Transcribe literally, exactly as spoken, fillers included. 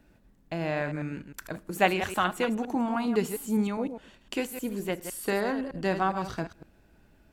Euh, vous allez ressentir beaucoup moins de signaux que si vous êtes seul devant votre